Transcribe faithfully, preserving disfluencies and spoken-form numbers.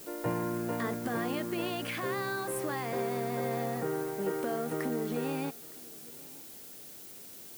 I'd buy a big house where we both could live.